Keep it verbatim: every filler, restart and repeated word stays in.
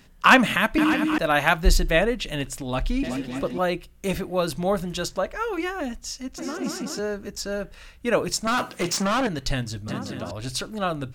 I'm happy that I have this advantage and it's lucky, but like if it was more than just like, oh yeah, it's it's nice, it's a it's a you know, it's not it's not in the tens of millions of dollars. It's certainly not in the